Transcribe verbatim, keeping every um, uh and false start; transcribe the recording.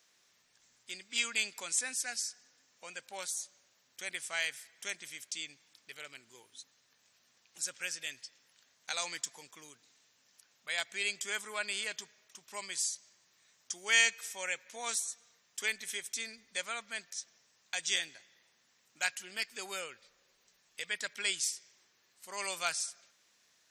in building consensus on the post twenty fifteen development goals. Mister President, allow me to conclude by appealing to everyone here to, to promise to work for a post twenty fifteen development agenda that will make the world a better place for all of us